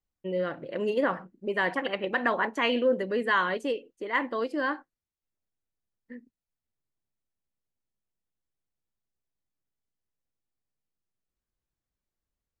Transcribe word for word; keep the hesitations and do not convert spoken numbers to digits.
Được, để em nghĩ rồi. Bây giờ chắc là em phải bắt đầu ăn chay luôn từ bây giờ ấy chị. Chị đã ăn tối chưa?